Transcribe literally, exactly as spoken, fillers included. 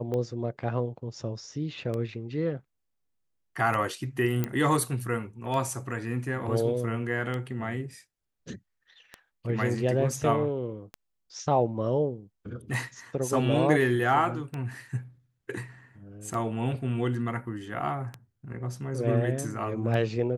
famoso macarrão com salsicha hoje em dia? Cara, eu acho que tem. E arroz com frango? Nossa, pra gente arroz com Bom, frango era o que mais, que hoje em mais a dia gente deve ser gostava. um salmão, Salmão estrogonofe, sei lá. grelhado, com salmão com molho de maracujá. Um negócio mais É, eu gourmetizado, né? imagino